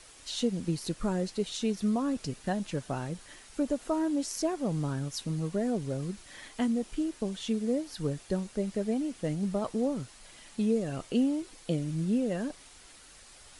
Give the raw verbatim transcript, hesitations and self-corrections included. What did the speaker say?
Shouldn't be surprised if she's mighty countrified, for the farm is several miles from a railroad, and the people she lives with don't think of anything but work, year in and year